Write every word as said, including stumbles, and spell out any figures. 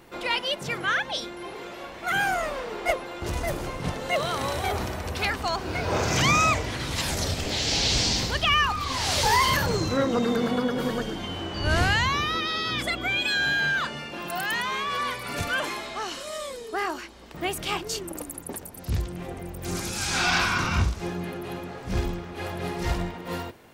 Draggy, it's your mommy. Whoa. Careful. Look out! uh, Sabrina! Uh, oh, wow, nice catch.